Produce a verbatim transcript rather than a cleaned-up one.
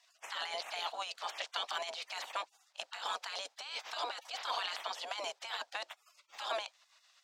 Marlène Feyroux est consultante en éducation et parentalité, formatrice en relations humaines et thérapeute, formée